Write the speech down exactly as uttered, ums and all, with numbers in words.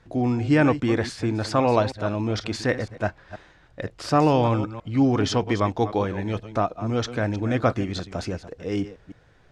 kun hieno piirre siinä salolaistaan on myöskin se, että, että Salo on juuri sopivan kokoinen, jotta myöskään niin kuin negatiiviset asiat ei